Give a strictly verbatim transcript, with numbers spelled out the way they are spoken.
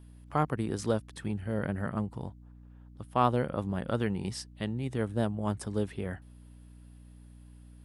Property is left between her and her uncle, the father of my other niece, and neither of them want to live here.